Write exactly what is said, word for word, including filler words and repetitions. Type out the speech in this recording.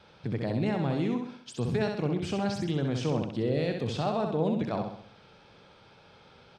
Τη δεκαεννέα Μαΐου στο Θέατρο Νύψωνα στη Λεμεσόν και το Σάββατο δεκαοκτώ